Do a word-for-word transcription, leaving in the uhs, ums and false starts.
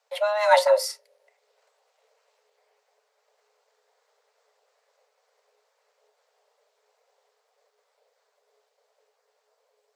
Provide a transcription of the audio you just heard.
Saçmalamaya başlamışsın.